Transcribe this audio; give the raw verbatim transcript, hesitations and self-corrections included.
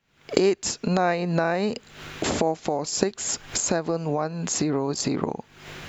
eight nine nine four four six seven one zero zero